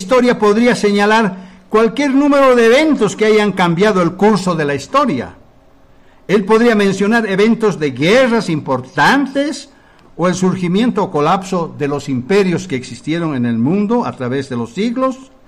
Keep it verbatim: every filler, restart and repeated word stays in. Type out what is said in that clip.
historia podría señalar cualquier número de eventos que hayan cambiado el curso de la historia. Él podría mencionar eventos de guerras importantes o el surgimiento o colapso de los imperios que existieron en el mundo a través de los siglos.